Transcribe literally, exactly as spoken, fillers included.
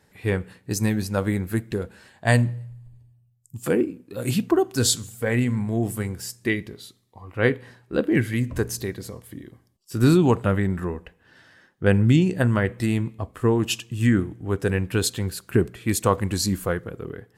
him. His name is Naveen Victor. And very uh, he put up this very moving status. All right, let me read that status out for you. So this is what Naveen wrote. When me and my team approached you with an interesting script, he's talking to Z five, by the way.